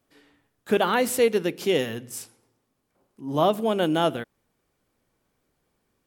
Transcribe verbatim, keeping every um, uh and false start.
Could I say to the kids, love one another,